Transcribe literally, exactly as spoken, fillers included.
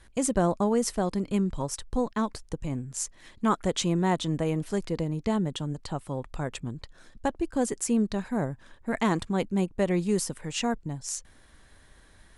Isabel always felt an impulse to pull out the pins, not that she imagined they inflicted any damage on the tough old parchment, but because it seemed to her her aunt might make better use of her sharpness.